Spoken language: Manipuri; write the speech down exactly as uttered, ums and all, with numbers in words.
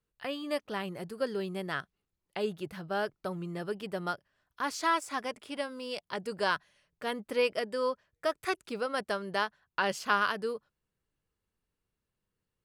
ꯑꯩꯅ ꯀ꯭ꯂꯥꯏꯦꯟꯠ ꯑꯗꯨꯒ ꯂꯣꯏꯅꯅ ꯑꯩꯒꯤ ꯊꯕꯛ ꯇꯧꯃꯤꯟꯅꯕꯒꯤꯗꯃꯛ ꯑꯥꯁꯥ ꯁꯥꯒꯠꯈꯤꯔꯝꯃꯤ ꯑꯗꯨꯒ ꯀꯟꯇ꯭ꯔꯦꯛ ꯑꯗꯨ ꯀꯛꯊꯠꯈꯤꯕ ꯃꯇꯝꯗ ꯑꯥꯁꯥ ꯑꯗꯨ